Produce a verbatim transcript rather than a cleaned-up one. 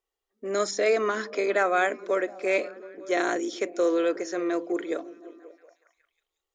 No sé más qué grabar porque ya dije todo lo que se me ocurrió.